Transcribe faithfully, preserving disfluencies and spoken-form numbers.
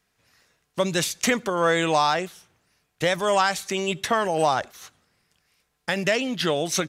from this temporary life to everlasting eternal life. And angels,